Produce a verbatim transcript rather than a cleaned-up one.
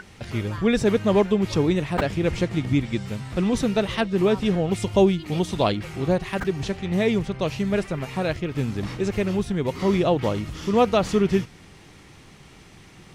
اخيرا، واللي سابتنا برضو متشوقين الحلقه الاخيره بشكل كبير جدا. فالموسم ده لحد دلوقتي هو نص قوي ونص ضعيف، وده هيتحدد بشكل نهائي يوم ستة وعشرين مارس لما الحلقه الاخيره تنزل، اذا كان الموسم يبقى قوي او ضعيف. ونودع ستوري تيل